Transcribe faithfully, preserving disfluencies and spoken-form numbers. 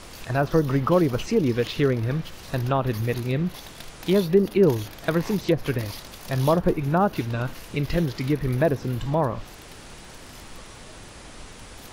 And as for Grigori Vasilievich hearing him and not admitting him, he has been ill ever since yesterday, and Marfa Ignatievna intends to give him medicine tomorrow.